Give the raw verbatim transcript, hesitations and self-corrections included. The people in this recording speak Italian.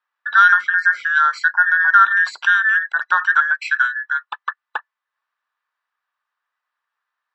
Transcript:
La filosofia, secondo i moderni schemi importati dall'Occidente.